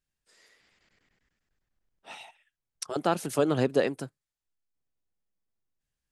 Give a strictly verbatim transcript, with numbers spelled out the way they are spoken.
هو انت عارف الفاينل هيبدأ امتى؟